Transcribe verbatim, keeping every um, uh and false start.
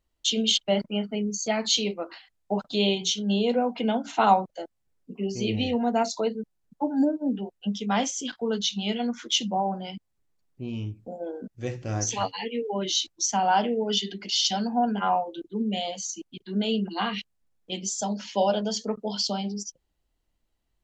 times tivessem essa iniciativa, porque dinheiro é o que não falta. Inclusive, É, uma das coisas do mundo em que mais circula dinheiro é no futebol, né? sim, O verdade. salário hoje, o salário hoje do Cristiano Ronaldo, do Messi e do Neymar, eles são fora das proporções, assim.